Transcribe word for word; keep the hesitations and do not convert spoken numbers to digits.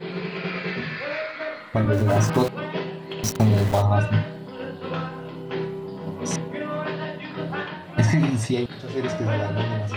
Quando as coisas estão barras, né? Sí, hay muchas series que se la ven demasiado.